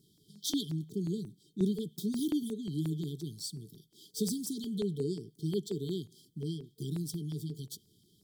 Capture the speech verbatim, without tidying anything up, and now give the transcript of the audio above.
죽지 않고요 우리가 부활이라고 이야기하지 않습니다. 세상 사람들도 부활절에 뭐 다른 삶에서 같이